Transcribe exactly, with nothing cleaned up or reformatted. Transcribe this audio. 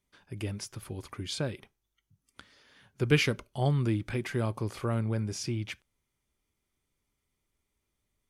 against the Fourth Crusade. The bishop on the patriarchal throne when the siege